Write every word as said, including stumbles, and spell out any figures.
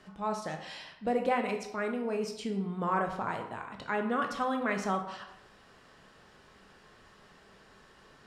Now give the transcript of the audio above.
pasta. But again, it's finding ways to modify that. I'm not telling myself